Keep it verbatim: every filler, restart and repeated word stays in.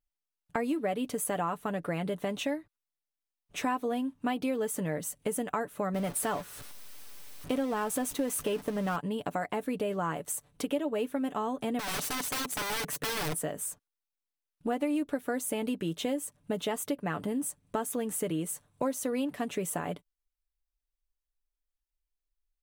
Are you ready to set off on a grand adventure? Traveling, my dear listeners, is an art form in itself. It allows us to escape the monotony of our everyday lives, to get away from it all and immerse ourselves in new experiences. Whether you prefer sandy beaches, majestic mountains, bustling cities, or serene countryside,